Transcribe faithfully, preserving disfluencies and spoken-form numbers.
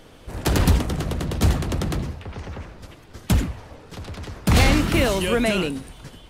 Ten kills You're remaining. Done.